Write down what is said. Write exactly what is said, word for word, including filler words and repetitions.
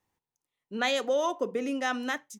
naye ɓo ko Bellingham natti